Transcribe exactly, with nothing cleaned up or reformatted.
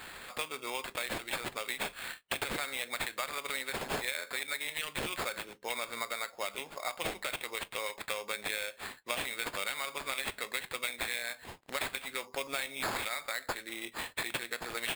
To by było tutaj, żeby się zastanowić, czy czasami jak macie bardzo dobrą inwestycję, to jednak jej nie odrzucać, bo ona wymaga nakładów, a poszukać kogoś, kto, kto będzie waszym inwestorem, albo znaleźć kogoś, kto będzie właśnie takiego podnajmistra, tak, czyli, czyli człowieka, kto zajmie się